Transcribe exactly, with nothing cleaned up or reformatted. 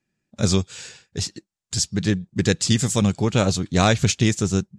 Also ich das mit dem mit der Tiefe von Ricotta, also ja, ich verstehe es, dass er